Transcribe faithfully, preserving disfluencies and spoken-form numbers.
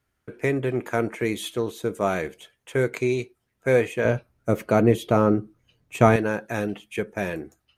Dependent countries still survived: Turkey, Persia, Afghanistan, China and Japan.